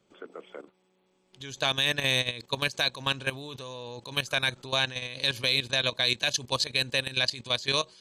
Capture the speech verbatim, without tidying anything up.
cent per cent. Justament, eh, com, està, com han rebut o com estan actuant eh, els veïns de la localitat? Suposo que entenen la situació,